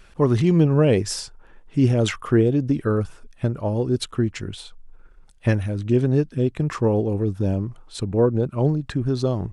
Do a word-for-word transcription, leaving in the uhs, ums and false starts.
For the human race, he has created the earth and all its creatures, and has given it a control over them subordinate only to his own.